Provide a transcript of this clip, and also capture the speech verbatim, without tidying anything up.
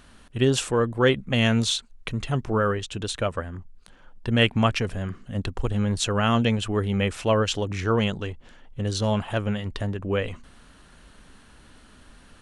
It is for a great man's contemporaries to discover him, to make much of him, and to put him in surroundings where he may flourish luxuriantly in his own heaven-intended way.